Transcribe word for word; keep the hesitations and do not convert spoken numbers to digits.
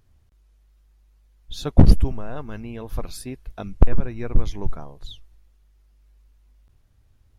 S'acostuma a amanir el farcit amb pebre i herbes locals.